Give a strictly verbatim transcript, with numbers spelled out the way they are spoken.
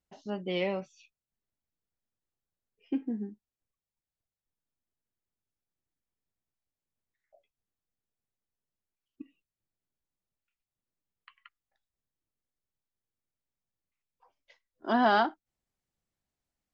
Graças a Deus. Aham.